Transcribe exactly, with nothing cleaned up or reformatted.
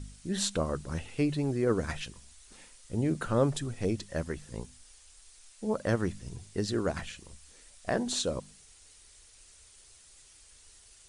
You start by hating the irrational, and you come to hate everything. Well, everything is irrational, and so